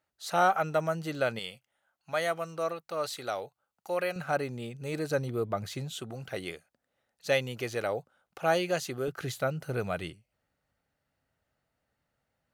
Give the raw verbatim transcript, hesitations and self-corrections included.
सा-आन्डामान जिल्लानि मायाबन्दर तहसीलआव करेन हारिनि नै रोजा निबो बांसिन सुबुं थायो, जायनि गेजेराव फ्राय गासिबो खृष्टान धोरोमारि।